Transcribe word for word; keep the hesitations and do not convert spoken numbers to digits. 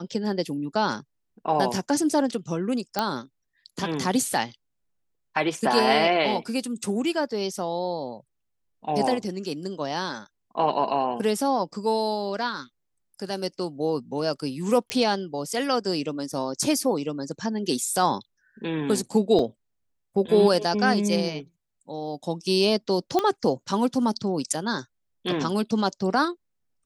많기는 한데 종류가 어. 난 닭가슴살은 좀 별로니까 닭 음. 다리살. 다리살. 그게, 어, 그게 좀 조리가 돼서 어. 배달이 되는 게 있는 거야. 어, 어, 어. 그래서 그거랑 그 다음에 또 뭐, 뭐야, 그 유러피안 뭐 샐러드 이러면서 채소 이러면서 파는 게 있어. 음. 그래서 그거, 그거에다가 음. 이제, 어, 거기에 또 토마토, 방울토마토 있잖아. 음. 방울토마토랑